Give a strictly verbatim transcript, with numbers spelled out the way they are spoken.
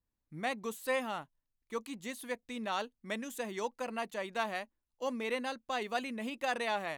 ਮੈਂ ਗੁੱਸੇ ਹਾਂ ਕਿਉਂਕਿ ਜਿਸ ਵਿਅਕਤੀ ਨਾਲ ਮੈਨੂੰ ਸਹਿਯੋਗ ਕਰਨਾ ਚਾਹੀਦਾ ਹੈ ਉਹ ਮੇਰੇ ਨਾਲ ਭਾਈਵਾਲੀ ਨਹੀਂ ਕਰ ਰਿਹਾ ਹੈ।